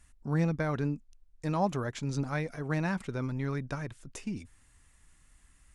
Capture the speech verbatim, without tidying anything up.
ran about in, in all directions, and I, I ran after them and nearly died of fatigue.